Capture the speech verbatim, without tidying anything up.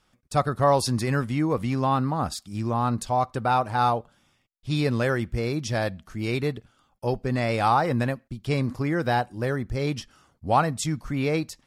Tucker Carlson's interview of Elon Musk. Elon talked about how he and Larry Page had created OpenAI, and then it became clear that Larry Page wanted to create